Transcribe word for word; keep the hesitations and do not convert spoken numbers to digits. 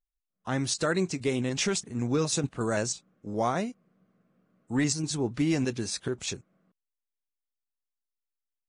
I'm starting to gain interest in Wilson Perez. Why? Reasons will be in the description.